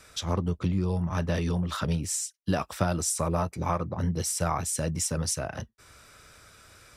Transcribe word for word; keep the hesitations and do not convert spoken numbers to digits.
عرضه كل يوم عدا يوم الخميس لأقفال الصلاة، العرض عند الساعة السادسة مساء.